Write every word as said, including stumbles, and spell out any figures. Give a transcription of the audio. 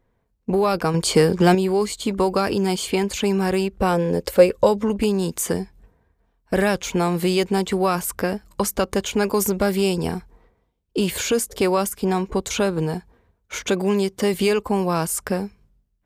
Błagam Cię, dla miłości Boga i Najświętszej Maryi Panny, Twej oblubienicy, racz nam wyjednać łaskę ostatecznego zbawienia i wszystkie łaski nam potrzebne, szczególnie tę wielką łaskę,